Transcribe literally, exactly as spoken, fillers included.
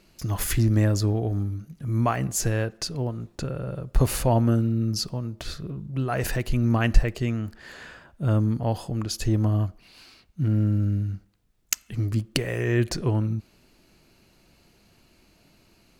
noch viel mehr so um Mindset und äh, Performance und Lifehacking, Mindhacking, ähm, auch um das Thema mh, irgendwie Geld und